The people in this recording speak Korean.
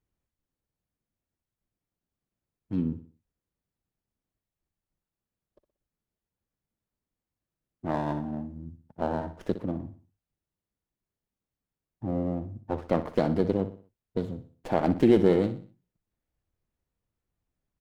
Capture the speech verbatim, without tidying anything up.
음, 아, 아, 그랬구나. 어, 어, 난 그게 안 되더라고. 그래서 잘 안 뜨게 돼.